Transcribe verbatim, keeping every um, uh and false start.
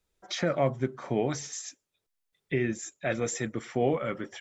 The structure of the course is, as I said before, over